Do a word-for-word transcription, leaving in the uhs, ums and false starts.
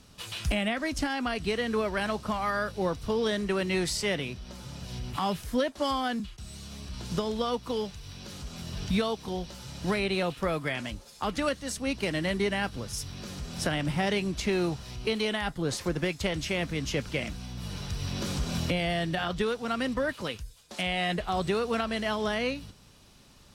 And every time I get into a rental car or pull into a new city, I'll flip on the local yokel radio programming. I'll do it this weekend in Indianapolis. So I am heading to Indianapolis for the Big Ten championship game. And I'll do it when I'm in Berkeley. And I'll do it when I'm in L A